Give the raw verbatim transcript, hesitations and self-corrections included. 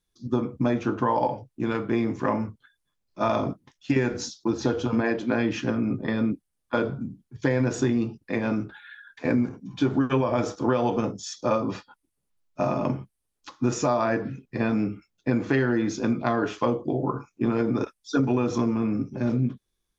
the major draw, you know, being from uh, kids with such an imagination and a fantasy, and and to realize the relevance of um, the side and and fairies and Irish folklore, you know, and the symbolism and and